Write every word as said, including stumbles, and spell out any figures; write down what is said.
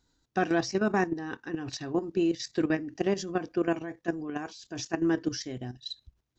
Per la seva banda, en el segon pis, trobem tres obertures rectangulars bastant matusseres.